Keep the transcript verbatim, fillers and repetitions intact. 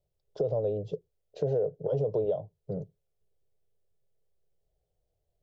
蔗糖的饮酒，就是完全不一样。嗯。